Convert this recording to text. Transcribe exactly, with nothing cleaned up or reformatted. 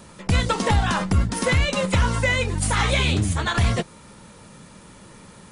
Doktora, sing, jump, sing, sayang, sana